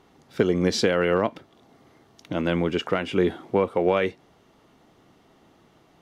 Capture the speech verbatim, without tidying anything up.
filling this area up, and then we'll just gradually work our way